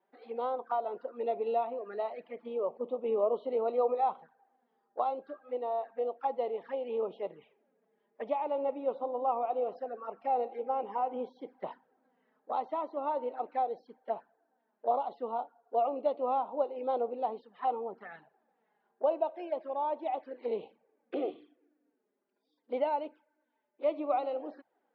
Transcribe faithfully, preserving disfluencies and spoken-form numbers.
الإيمان قال أن تؤمن بالله وملائكته وكتبه ورسله واليوم الآخر، وأن تؤمن بالقدر خيره وشره. فجعل النبي صلى الله عليه وسلم أركان الإيمان هذه الستة، وأساس هذه الأركان الستة ورأسها وعمدتها هو الإيمان بالله سبحانه وتعالى، والبقية راجعة إليه. لذلك يجب على المسلم